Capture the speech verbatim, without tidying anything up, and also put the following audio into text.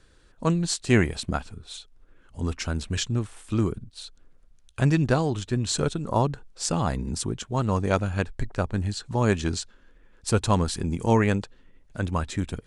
on mysterious matters, on the transmission of fluids, and indulged in certain odd signs which one or the other had picked up in his voyages, Sir Thomas in the Orient, and my tutor